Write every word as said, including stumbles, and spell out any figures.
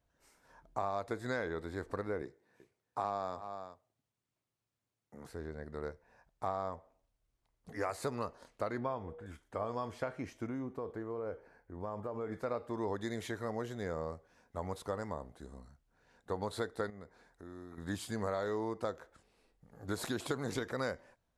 A teď ne, jo, teď je v prdeli. A myslím, že někdo jde. A já jsem, tady mám, tady mám šachy, študuju to, ty vole, mám tam literaturu, hodiny, všechno možný, jo. Na Mocka nemám, ty vole. To Mocek ten, když s ním hraju, tak vždycky ještě mě řekne,